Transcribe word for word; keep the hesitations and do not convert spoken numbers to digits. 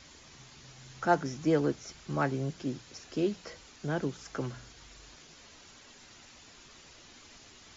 Как сделать маленький скейт на русском?